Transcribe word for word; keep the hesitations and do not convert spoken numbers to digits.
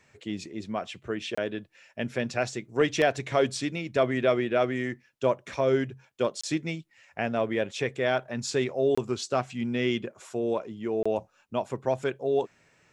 is, is much appreciated and fantastic. Reach out to Code Sydney, w w w dot code dot sydney, and they'll be able to check out and see all of the stuff you need for your not-for-profit or